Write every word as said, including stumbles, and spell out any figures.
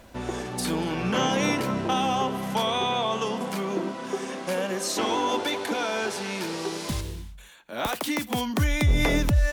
Tonight I'll follow through, and it's all because of you. I keep on breathing.